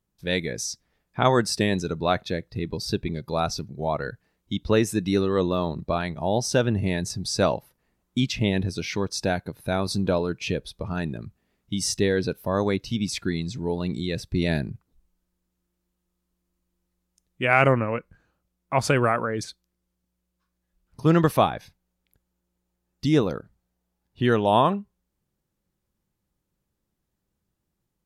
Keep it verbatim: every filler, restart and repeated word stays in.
Vegas. Howard stands at a blackjack table sipping a glass of water. He plays the dealer alone, buying all seven hands himself. Each hand has a short stack of one thousand dollar chips behind them. He stares at faraway T V screens rolling E S P N. Yeah, I don't know it. I'll say rat race. Clue number five. Dealer. Here long?